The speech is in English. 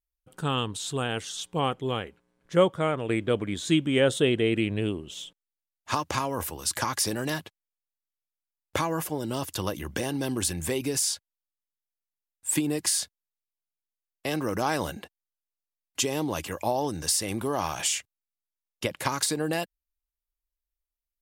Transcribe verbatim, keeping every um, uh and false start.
com slash spotlight. Joe Connolly, W C B S eight eighty News. How powerful is Cox Internet? Powerful enough to let your band members in Vegas, Phoenix, and Rhode Island jam like you're all in the same garage. Get Cox Internet